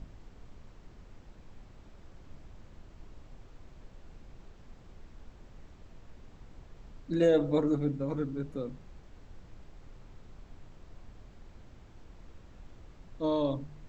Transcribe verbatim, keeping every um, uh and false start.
لعب برضه في الدوري الإيطالي. اه